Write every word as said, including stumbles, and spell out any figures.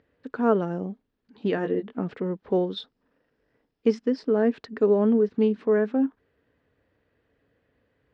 "Mister Carlyle," he added, after a pause, "is this life to go on with me forever?"